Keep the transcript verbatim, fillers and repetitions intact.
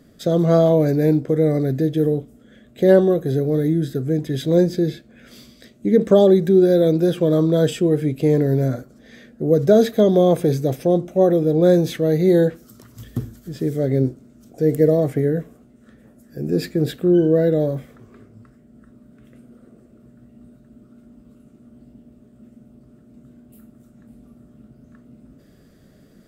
somehow and then put it on a digital camera because I want to use the vintage lenses. You can probably do that on this one. I'm not sure if you can or not. What does come off is the front part of the lens right here. Let's see if I can take it off here. And this can screw right off.